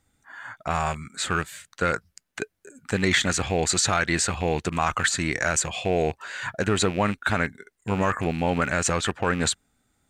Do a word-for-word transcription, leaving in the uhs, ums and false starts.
um, sort of the, the the nation as a whole, society as a whole, democracy as a whole. There was a one kind of remarkable moment as I was reporting this